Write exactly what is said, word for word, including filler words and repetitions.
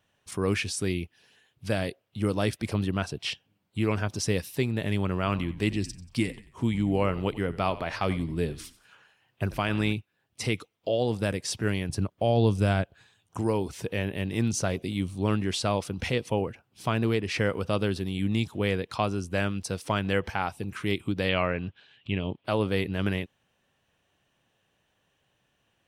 ferociously that your life becomes your message. You don't have to say a thing to anyone around you. They just get who you are and what you're about by how you live. And finally, take all of that experience and all of that growth and, and insight that you've learned yourself and pay it forward. Find a way to share it with others in a unique way that causes them to find their path and create who they are and, you know, elevate and emanate.